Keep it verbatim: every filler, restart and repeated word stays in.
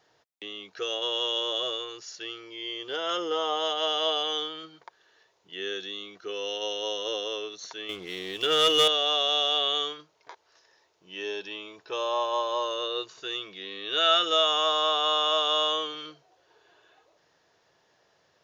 Because singing along, getting caught singing along, getting caught singing along.